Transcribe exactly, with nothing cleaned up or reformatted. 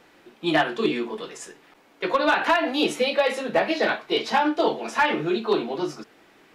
になるということです。で、これは単に正解するだけじゃなくて、ちゃんとこの債務不履行に基づく